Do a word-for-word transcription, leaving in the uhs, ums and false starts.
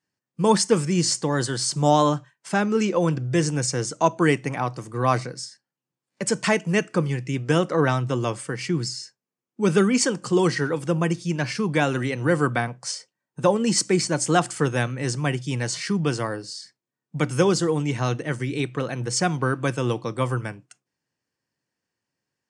Most of these stores are small, family-owned businesses operating out of garages. It's a tight-knit community built around the love for shoes. With the recent closure of the Marikina Shoe Gallery in Riverbanks, the only space that's left for them is Marikina's shoe bazaars. But those are only held every April and December by the local government.